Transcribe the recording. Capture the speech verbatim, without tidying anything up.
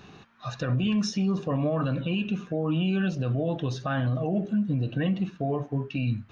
After being sealed for more than eighty-four years, the vault was finally opened in the twenty-four fourteen.